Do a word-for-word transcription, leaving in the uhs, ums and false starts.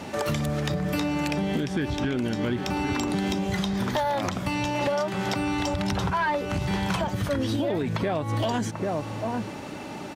What is it you're doing there, buddy? Um, well, I cut from here. Holy cow, it's awesome. Cow, it's awesome.